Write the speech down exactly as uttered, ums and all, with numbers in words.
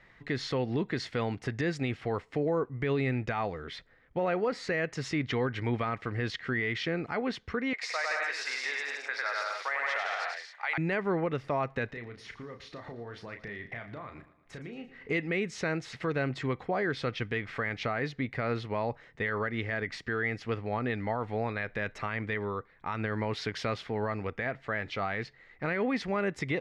Lucas sold Lucasfilm to Disney for four billion dollars. While I was sad to see George move on from his creation, I was pretty excited to see Disney possess the franchise. I never would have thought that they would screw up Star Wars like they have done. To me, it made sense for them to acquire such a big franchise because, well, they already had experience with one in Marvel, and at that time they were on their most successful run with that franchise. And I always wanted to get